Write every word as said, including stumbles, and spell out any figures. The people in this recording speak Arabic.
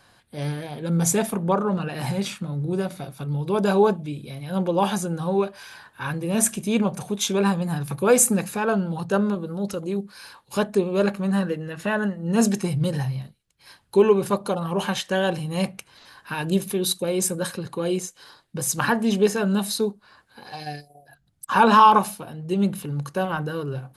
آه لما سافر بره ما لقاهاش موجودة. ف- فالموضوع ده هو بي يعني أنا بلاحظ إن هو عند ناس كتير ما بتاخدش بالها منها. فكويس إنك فعلا مهتم بالنقطة دي و- وخدت بالك منها، لأن فعلا الناس بتهملها يعني. كله بيفكر أنا هروح أشتغل هناك، هجيب فلوس كويسة، دخل كويس، بس محدش بيسأل نفسه آه، هل هعرف اندمج في المجتمع ده ولا لا.